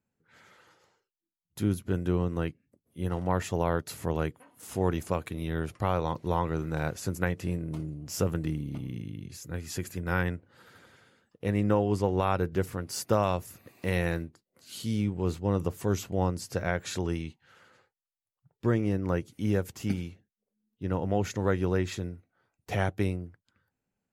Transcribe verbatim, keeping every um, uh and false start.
Dude's been doing like, you know, martial arts for like forty fucking years, probably long, longer than that, since nineteen seventy, nineteen sixty-nine. And he knows a lot of different stuff. And he was one of the first ones to actually bring in like E F T, you know, emotional regulation, tapping,